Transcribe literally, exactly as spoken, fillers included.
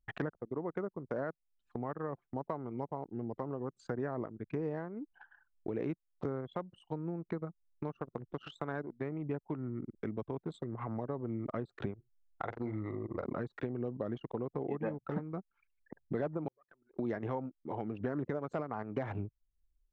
احكي لك تجربه كده. كنت قاعد في مره في مطعم من مطعم من مطاعم الوجبات السريعه الامريكيه يعني، ولقيت شاب صغنون كده اتناشر تلتاشر سنه قاعد قدامي بياكل البطاطس المحمره بالايس كريم. عارف ال- الايس كريم اللي هو بيبقى عليه شوكولاته ايه واوريو ده؟ والكلام ده. بجد الموضوع كان، ويعني هو هو مش بيعمل كده مثلا عن جهل،